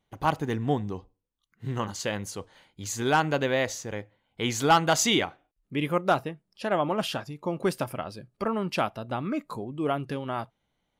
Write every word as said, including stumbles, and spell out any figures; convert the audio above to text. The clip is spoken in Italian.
La parte del mondo. Non ha senso. Islanda deve essere, e Islanda sia! Vi ricordate? Ci eravamo lasciati con questa frase, pronunciata da McCall durante una